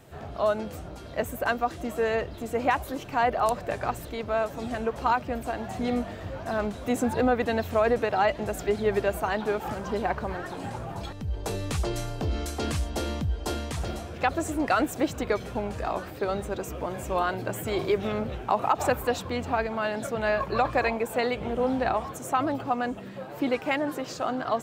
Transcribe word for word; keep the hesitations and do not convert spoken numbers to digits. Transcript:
Und es ist einfach diese, diese Herzlichkeit auch der Gastgeber vom Herrn Lopaki und seinem Team, ähm, die es uns immer wieder eine Freude bereiten, dass wir hier wieder sein dürfen und hierher kommen können. Ich glaube, das ist ein ganz wichtiger Punkt auch für unsere Sponsoren, dass sie eben auch abseits der Spieltage mal in so einer lockeren, geselligen Runde auch zusammenkommen. Viele kennen sich schon aus